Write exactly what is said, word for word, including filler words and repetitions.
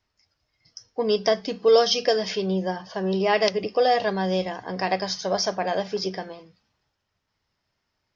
Unitat tipològica definida, familiar, agrícola i ramadera, encara que es troba separada físicament.